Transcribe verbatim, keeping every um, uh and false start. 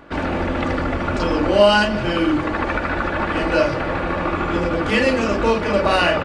To the one who, in the, in the beginning of the book of the Bible,